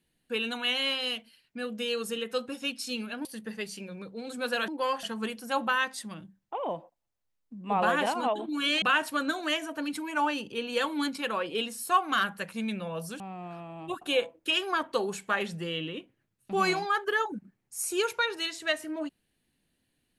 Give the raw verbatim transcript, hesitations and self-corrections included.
Ele não é, meu Deus, ele é todo perfeitinho. Eu não sou de perfeitinho. Um dos meus heróis que eu gosto, favoritos é o Batman. Oh, O mas Batman legal. não é, o Batman não é exatamente um herói. Ele é um anti-herói. Ele só mata criminosos Hum, porque quem matou os pais dele foi um uhum. ladrão. Se os pais dele tivessem morrido